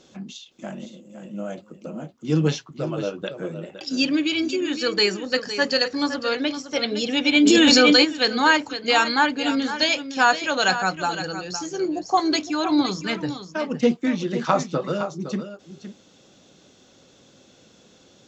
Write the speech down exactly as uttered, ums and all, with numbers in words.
Yani, yani Noel kutlamak. Yılbaşı kutlamaları Yılbaşı da öyle. yirmi birinci yüzyıldayız. Burada kısaca lafınızı bölmek isterim. yirmi birinci yüzyıldayız ve Noel kutlayanlar günümüzde kafir olarak adlandırılıyor. Sizin bu konudaki yorumunuz nedir? Ya bu tekfircilik hastalığı bütün